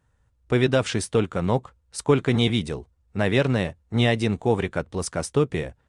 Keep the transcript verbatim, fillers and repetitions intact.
Повидавший столько ног, сколько не видел, наверное, ни один коврик от плоскостопия